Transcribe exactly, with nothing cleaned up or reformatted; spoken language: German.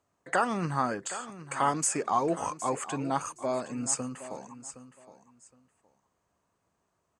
Vergangenheit kam sie auch auf den Nachbarinseln vor.